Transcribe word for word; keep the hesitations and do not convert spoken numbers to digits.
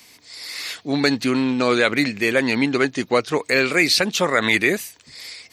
Un veintiuno de abril del año mil novecientos noventa y cuatro, el rey Sancho Ramírez